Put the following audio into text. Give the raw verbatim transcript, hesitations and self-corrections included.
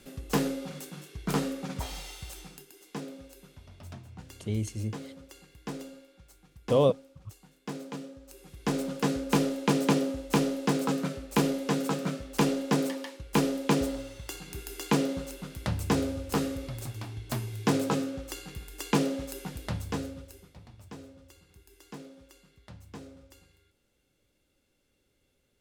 Sí, sí, sí. Todo.